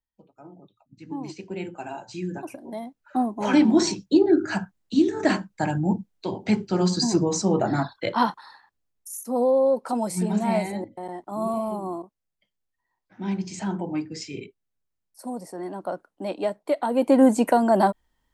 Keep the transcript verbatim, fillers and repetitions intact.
とかうんことか自分でしてくれるから自由だけど、ねうんうんうん、これもし犬か犬だったらもっとペットロスすごそうだなって、うん、あそうかもしれないですね、うん、毎日散歩も行くしそうですねなんかねやってあげてる時間がな